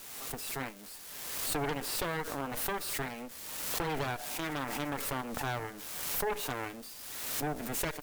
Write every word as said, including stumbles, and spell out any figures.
the strings. So we're going to start on the first string, play that hammer, hammer thumb pattern four times, move to the second